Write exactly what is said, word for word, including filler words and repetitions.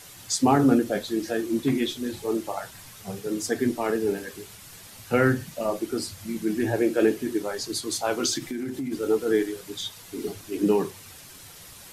smart manufacturing side, integration is one part. Uh, then the second part is analytics. Third, uh, because we will be having connected devices, so cyber security is another area which you know we ignored.